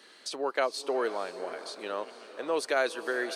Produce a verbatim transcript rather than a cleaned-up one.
to work out storyline wise, you know, and those guys are very